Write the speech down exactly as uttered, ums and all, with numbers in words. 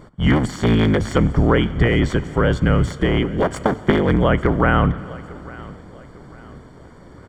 You've seen some great days at Fresno State. What's the feeling like around